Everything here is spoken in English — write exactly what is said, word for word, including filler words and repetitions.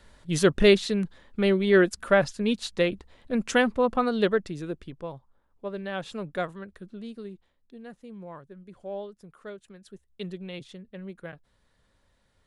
Usurpation may rear its crest in each state and trample upon the liberties of the people, while the national government could legally do nothing more than behold its encroachments with indignation and regret.